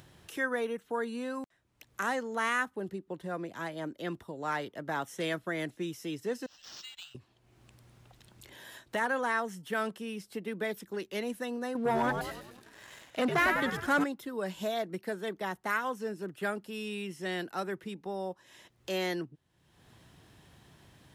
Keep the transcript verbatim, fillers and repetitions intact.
curated for you. I laugh when people tell me I am impolite about San Fran feces. This is that allows junkies to do basically anything they want. In fact, it's coming to a head because they've got thousands of junkies and other people in